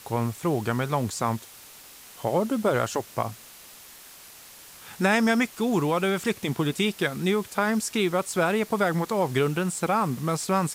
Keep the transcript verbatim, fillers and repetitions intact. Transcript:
Hon frågar mig långsamt: har du börjat shoppa? Nej, men jag är mycket oroad över flyktingpolitiken. New York Times skriver att Sverige är på väg mot avgrundens rand, men svenska